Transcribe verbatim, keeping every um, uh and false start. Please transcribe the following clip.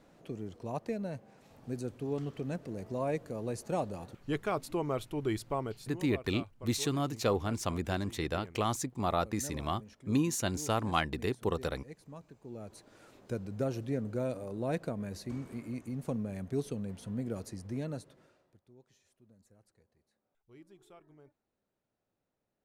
Tur ir klātienē. Līdz ar to nu, tur nepaliek laika, lai strādātu. Ja kāds tomēr studijas pametis... രണ്ടായിരത്തി എട്ടിൽ വിശ്വനാഥ് ചൗഹാൻ സംവിധാനം ചെയ്ത classic Marathi cinema me Sansar മാണ്ഡിതെ പുറത്തിറങ്ങി. Tad dažu dienu laikā mēs informējam pilsonības un migrācijas dienestu par to, ka šis students ir atskaitīts.